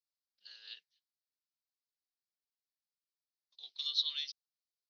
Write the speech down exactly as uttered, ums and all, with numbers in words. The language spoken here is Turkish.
Evet. Okula sonra